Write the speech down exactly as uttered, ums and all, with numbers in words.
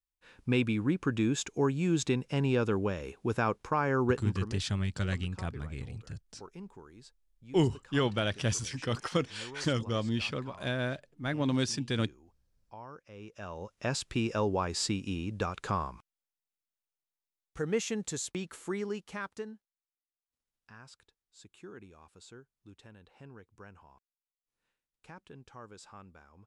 may be reproduced or used in any other way without prior written permission. Amelyik a leginkább megérintett. Ó, uh, jó, belekezdünk akkor ebbe a műsorba. Uh, megmondom őszintén, hogy R A L S P L Y C E dot com. Permission to speak freely, Captain? Asked Security Officer Lieutenant Henrik Brenhoff. Captain Tarvis Hanbaum